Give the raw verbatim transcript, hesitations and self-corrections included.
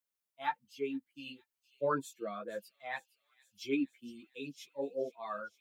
at J P Hoornstra. That's at J P H O O R